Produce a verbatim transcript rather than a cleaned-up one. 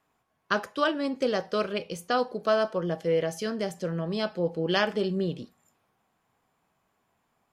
Actualmente la torre está ocupada por la Federación de Astronomía Popular del Midi.